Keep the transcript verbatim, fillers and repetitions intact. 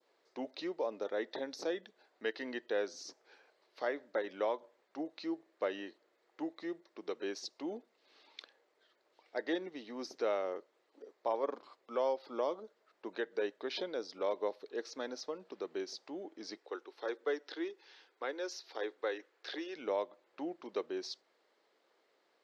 two cube on the right hand side, making it as five by log two cube by two cube to the base two. Again we use the power law of log to get the equation as log of x minus one to the base two is equal to five by three minus five by three log two to the base